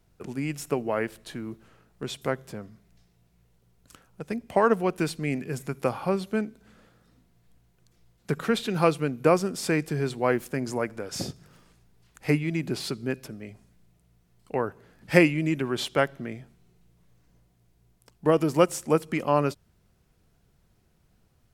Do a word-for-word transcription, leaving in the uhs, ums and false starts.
It leads the wife to respect him. I think part of what this means is that the husband, the Christian husband doesn't say to his wife things like this: hey, you need to submit to me. Or, hey, you need to respect me. Brothers, let's let's be honest.